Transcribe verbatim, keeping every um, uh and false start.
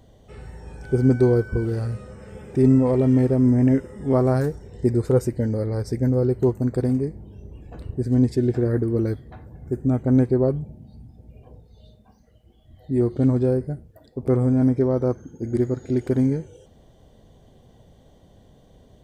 इसमें दो ऐप हो गया है। तीन वाला मेरा मिनट वाला है, ये दूसरा सेकंड वाला है। सेकंड वाले को ओपन करेंगे, इसमें नीचे लिख रहा है डबल ऐप। इतना करने के बाद ये ओपन हो जाएगा। ओपन हो जाने के बाद आप एग्री पर क्लिक करेंगे।